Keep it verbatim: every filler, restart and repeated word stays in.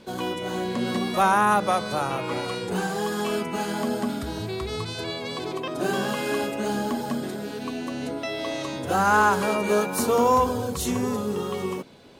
Baba, Baba, Baba, Baba, Baba told you.